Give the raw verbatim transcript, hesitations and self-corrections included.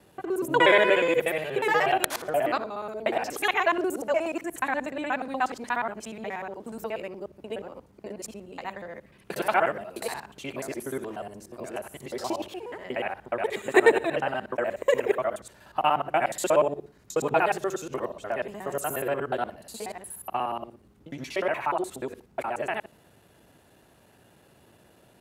Um, okay, so, so guys versus girls, okay, first time they've ever done this. Um, you share a house with a guy.